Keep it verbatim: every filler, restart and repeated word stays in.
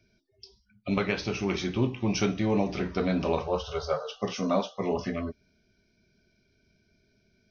Amb aquesta sol·licitud consentiu en el tractament de les vostres dades personals per a la finalitat